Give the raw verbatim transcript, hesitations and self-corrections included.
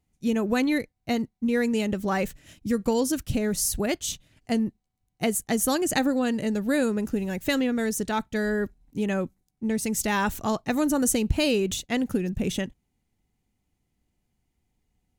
you know, when you're and nearing the end of life, your goals of care switch. And as as long as everyone in the room, including like family members, the doctor, you know, nursing staff, all everyone's on the same page, and including the patient,